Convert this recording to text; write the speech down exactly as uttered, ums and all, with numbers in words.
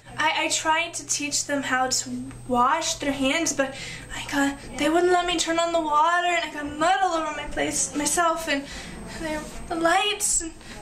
I, I tried to teach them how to wash their hands, but I got, they wouldn't let me turn on the water, and I got mud all over my place myself, and the lights. And